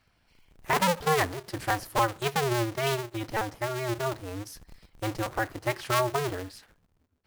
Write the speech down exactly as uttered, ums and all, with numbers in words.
Having planned to transform even mundane utilitarian buildings into architectural wonders.